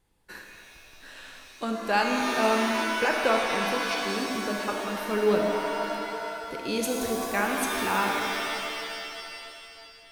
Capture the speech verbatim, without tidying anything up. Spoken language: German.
Und dann ähm, bleibt er auch einfach stehen und dann hat man verloren. Der Esel tritt ganz klar